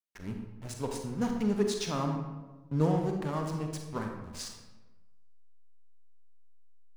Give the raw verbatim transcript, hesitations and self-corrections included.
has lost nothing of its charm, nor the garden its brightness.